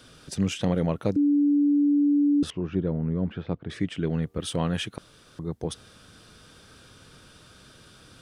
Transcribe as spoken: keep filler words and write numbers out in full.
Nu știu ce am remarcat, slujirea unui om și sacrificiile unei persoane și că post